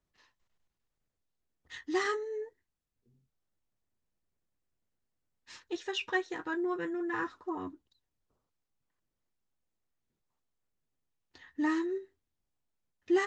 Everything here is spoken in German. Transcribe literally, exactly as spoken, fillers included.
Lamm, ich verspreche aber nur, wenn du nachkommst. Lamm, Lamm.